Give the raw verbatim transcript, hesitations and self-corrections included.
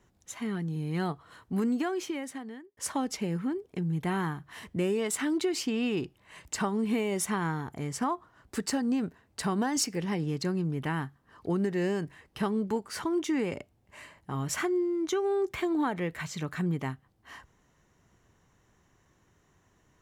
사연이에요. 문경시에 사는 서재훈입니다. 내일 상주시 정회사에서 부처님 점안식을 할 예정입니다. 오늘은 경북 성주에 어, 산중탱화를 가지러 갑니다.